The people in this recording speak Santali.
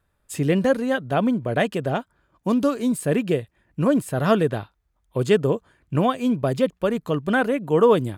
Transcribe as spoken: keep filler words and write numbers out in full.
ᱥᱤᱞᱤᱱᱰᱟᱨ ᱨᱮᱭᱟᱜ ᱫᱟᱢᱤᱧ ᱵᱟᱰᱟᱭ ᱠᱮᱫᱟ ᱩᱱᱫᱚ ᱤᱧ ᱥᱟᱹᱨᱤᱜᱮ ᱱᱚᱶᱟᱧ ᱥᱟᱨᱦᱟᱣ ᱞᱮᱫᱟ ᱚᱡᱮᱫᱚ ᱱᱚᱶᱟ ᱤᱧ ᱵᱟᱡᱮᱴ ᱯᱚᱨᱤᱠᱚᱞᱯᱚᱱᱟ ᱨᱮᱭ ᱜᱚᱲᱚ ᱟᱹᱧᱟᱹ ᱾